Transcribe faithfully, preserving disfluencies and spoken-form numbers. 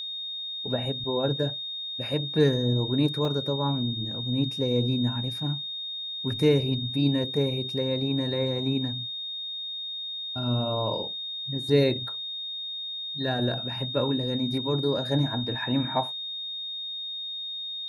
وبحب وردة. بحب أغنية وردة طبعا، أغنية ليالينا، عارفها؟ وتاهت بينا تاهت ليالينا ليالينا. آه. مزاج. لا لا، بحب أوي الأغاني دي برضو، أغاني عبد الحليم حافظ.